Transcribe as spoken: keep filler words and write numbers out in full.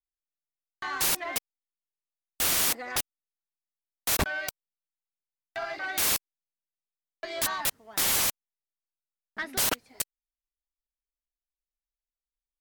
Aslan